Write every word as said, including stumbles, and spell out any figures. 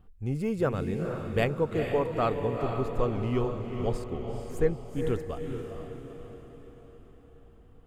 নিজেই জানালেন, ব্যাংককের পর তাঁর গন্তব্যস্থল লিয়ঁ, মস্কো, সেন্ট পিটার্সবার্গ।